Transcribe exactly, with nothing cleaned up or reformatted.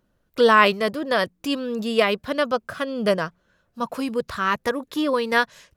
client ꯑꯗꯨꯅ ꯇꯤꯝꯒꯤ ꯌꯥꯏꯐꯅꯕ ꯈꯟꯗꯅ ꯃꯈꯣꯏꯕꯨ ꯊꯥ ꯇꯔꯨꯛꯀꯤ ꯑꯣꯏꯅ